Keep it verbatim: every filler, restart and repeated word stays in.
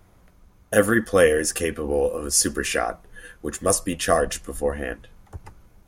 Every player is capable of a Super Shot, which must be charged beforehand.